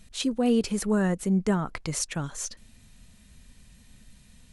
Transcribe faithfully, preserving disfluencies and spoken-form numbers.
She weighed his words in dark distrust.